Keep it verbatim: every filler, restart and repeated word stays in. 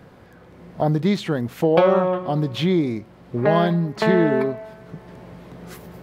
On the D string, four. On the G, one, two,